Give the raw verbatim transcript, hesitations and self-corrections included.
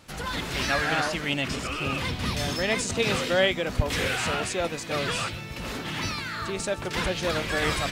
Okay, now we're gonna see Renex's king. Yeah, Renex's king is very good at poker, so we'll see how this goes. T S F could potentially have a very tough